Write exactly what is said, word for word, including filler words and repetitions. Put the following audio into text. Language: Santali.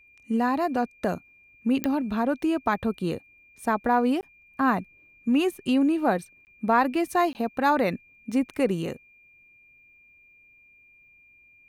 ᱞᱟᱨᱟ ᱫᱚᱛᱛᱚ ᱢᱤᱫᱦᱚᱲ ᱵᱷᱟᱨᱚᱛᱤᱭᱚ ᱯᱟᱴᱷᱚᱠᱤᱭᱟᱹ, ᱥᱟᱯᱲᱟᱣᱤᱭᱟᱹ ᱟᱨ ᱢᱤᱥ ᱤᱭᱩᱱᱤᱵᱷᱟᱨᱥ ᱵᱟᱨᱜᱮᱥᱟᱭ ᱦᱮᱯᱨᱟᱣ ᱨᱮᱱ ᱡᱤᱛᱠᱟᱹᱨᱤᱭᱟᱹ ᱾